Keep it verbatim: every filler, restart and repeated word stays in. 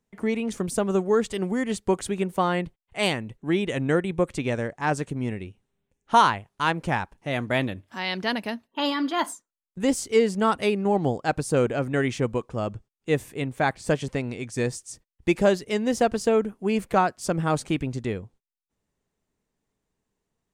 readings from some of the worst and weirdest books we can find, and read a nerdy book together as a community. Hi, I'm Cap. Hey, I'm Brandon. Hi, I'm Danica. Hey, I'm Jess. This is not a normal episode of Nerdy Show Book Club, if in fact such a thing exists, because in this episode, we've got some housekeeping to do.